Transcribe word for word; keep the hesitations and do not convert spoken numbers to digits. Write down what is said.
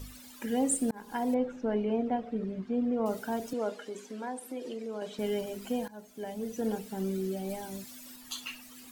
Grace na Alex walienda kijijini wakati wa Krismasi ili washerehekee hafla hizo na familia yao.